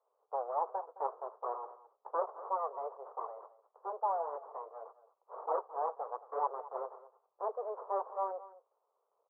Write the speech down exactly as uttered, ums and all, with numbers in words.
The welfare system takes care of vacancies, temporary changes, take note of the services, and to be full-time